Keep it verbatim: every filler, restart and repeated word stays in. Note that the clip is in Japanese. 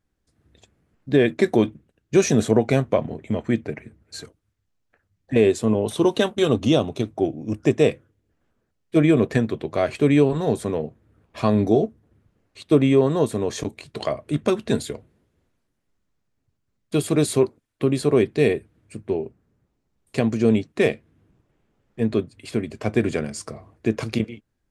で、結構女子のソロキャンパーも今増えてるんですよ。で、そのソロキャンプ用のギアも結構売ってて、一人用のテントとか、一人用のその飯盒、一人用のその食器とか、いっぱい売ってるんですよ。で、それそ取り揃えて、ちょっとキャンプ場に行って、テント一人で立てるじゃないですか。で、焚き火。